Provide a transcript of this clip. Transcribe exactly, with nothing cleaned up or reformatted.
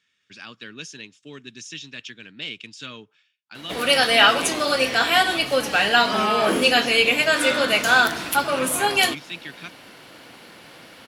out there listening for the decision that you're going to make. And so I love 우리가 내일 아구찜 먹으니까 하얀 옷 입고 오지 말라고 언니가 그 얘기를 해가지고 내가 아 그럼 수영이